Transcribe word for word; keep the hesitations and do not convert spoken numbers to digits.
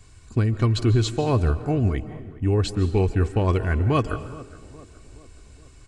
Claim comes to his father only, yours through both your father and mother.